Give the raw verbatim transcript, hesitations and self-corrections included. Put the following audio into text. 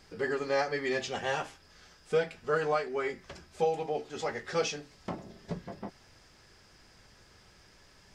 The bigger than that, maybe an inch and a half thick, very lightweight, foldable, just like a cushion.